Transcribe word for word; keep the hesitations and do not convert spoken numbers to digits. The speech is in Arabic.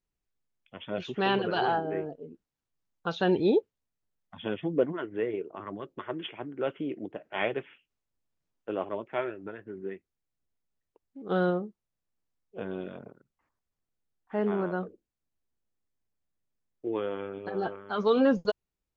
عشان اشوف هم اشمعنى بنوها بقى؟ ازاي. عشان ايه؟ عشان اشوف بنوها ازاي. الاهرامات محدش لحد دلوقتي مت- عارف الاهرامات فعلا اتبنت ازاي. اه، آه ف حلو ده. و لا، اظن